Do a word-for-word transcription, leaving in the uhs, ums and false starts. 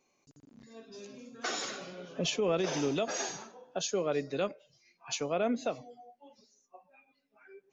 Acuɣer i d-luleɣ, acuɣer i ddreɣ, acuɣer ara mmteɣ?